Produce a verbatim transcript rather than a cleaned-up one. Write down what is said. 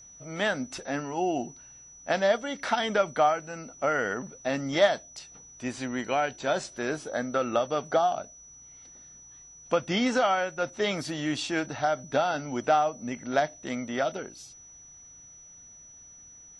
mint and rue and every kind of garden herb, and yet disregard justice and the love of God. But these are the things you should have done without neglecting the others.